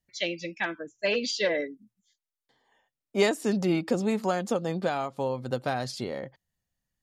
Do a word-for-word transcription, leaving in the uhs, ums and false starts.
changing conversations. Yes, indeed, because we've learned something powerful over the past year.